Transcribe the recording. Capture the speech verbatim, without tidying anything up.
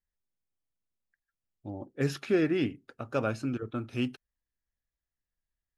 어, 에스큐엘이 아까 말씀드렸던 데이터